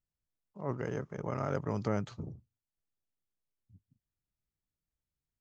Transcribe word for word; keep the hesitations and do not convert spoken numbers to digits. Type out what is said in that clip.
Ok, ok, bueno, le pregunto tú.